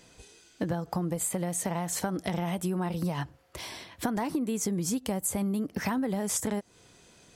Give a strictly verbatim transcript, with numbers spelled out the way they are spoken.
Welkom beste luisteraars van Radio Maria. Vandaag in deze muziekuitzending gaan we luisteren